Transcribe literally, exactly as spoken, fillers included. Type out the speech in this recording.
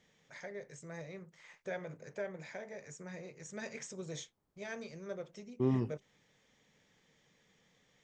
حاجه اسمها ايه، تعمل تعمل حاجه اسمها ايه، اسمها اكسبوزيشن. يعني ان انا ببتدي امم.